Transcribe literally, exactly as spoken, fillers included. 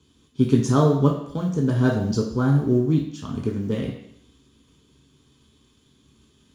He can tell what point in the heavens a planet will reach on a given day.